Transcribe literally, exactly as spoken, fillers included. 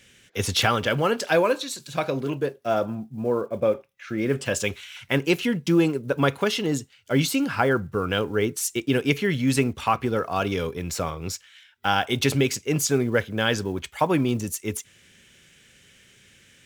it's a challenge. I wanted to, I wanted just to talk a little bit um, more about creative testing. And if you're doing, my question is, are you seeing higher burnout rates? You know, if you're using popular audio in songs, uh, it just makes it instantly recognizable, which probably means it's it's